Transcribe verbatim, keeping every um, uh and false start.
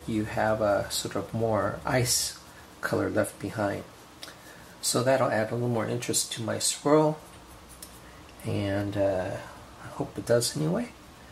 you have a sort of more ice color left behind. So that'll add a little more interest to my swirl, and uh, I hope it does anyway.